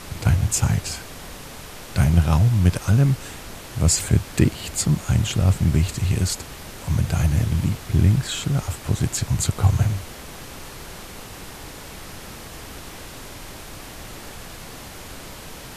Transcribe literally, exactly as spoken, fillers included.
deine Zeit, deinen Raum mit allem, was für dich zum Einschlafen wichtig ist, um in deine Lieblingsschlafposition zu kommen.